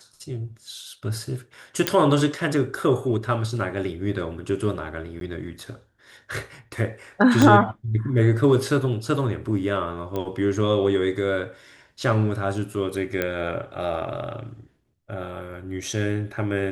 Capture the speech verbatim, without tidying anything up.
specific 就通常都是看这个客户他们是哪个领域的，我们就做哪个领域的预测。对，就是每个客户侧重侧重点不一样。然后比如说我有一个项目，他是做这个呃呃女生她们